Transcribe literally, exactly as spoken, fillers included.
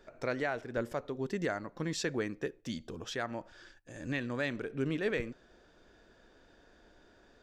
tra gli altri dal Fatto Quotidiano, con il seguente titolo. Siamo eh, nel novembre duemilaventi.